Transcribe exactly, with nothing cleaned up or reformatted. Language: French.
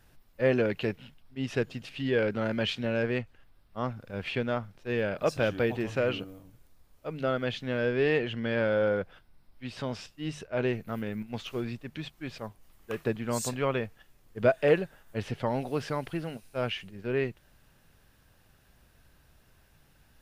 Elle euh, qui a mis sa petite fille euh, dans la machine à laver. Hein, euh, Fiona, tu sais, euh, hop, Ça, elle a j'ai pas pas été entendu. sage. euh, Hop, dans la machine à laver, je mets euh, puissance six. Allez, non mais monstruosité plus plus, hein. T'as t'as dû c'est- l'entendre hurler. Et bah elle, elle s'est fait engrosser en prison. Ça, je suis désolé.